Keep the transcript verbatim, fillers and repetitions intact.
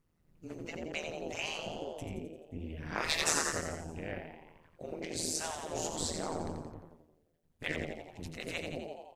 independente de raça, condição social, pergunte,